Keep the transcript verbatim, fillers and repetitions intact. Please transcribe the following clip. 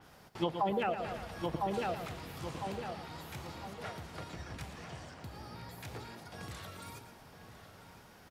You'll find out. You'll find out. You'll find out. You'll find out.